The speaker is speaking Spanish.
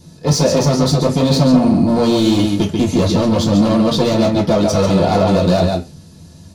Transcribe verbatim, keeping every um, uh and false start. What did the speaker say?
Esa, esas dos situaciones son muy ficticias, ¿no? No, son, no, no serían aplicables a la, a la vida real.